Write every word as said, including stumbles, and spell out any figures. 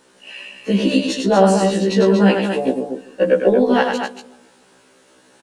The heat lasted until nightfall, and all that